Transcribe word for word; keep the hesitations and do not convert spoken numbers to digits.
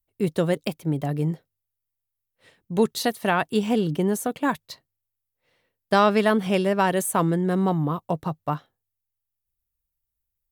utover ettermiddagen. Bortsett fra i helgene, så klart. Da vil han heller være sammen med mamma og pappa.